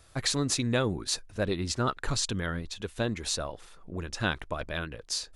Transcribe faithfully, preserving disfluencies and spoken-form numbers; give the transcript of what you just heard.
Excellency knows that it is not customary to defend yourself when attacked by bandits.